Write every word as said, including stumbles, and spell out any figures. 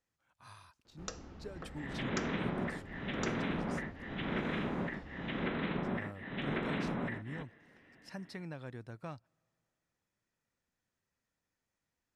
아, 진짜 좋으신 자, 공팔칠 번은요. 산책 나가려다가